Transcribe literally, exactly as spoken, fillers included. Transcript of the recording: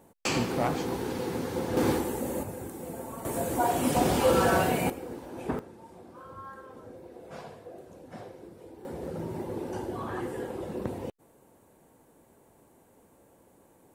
and crash.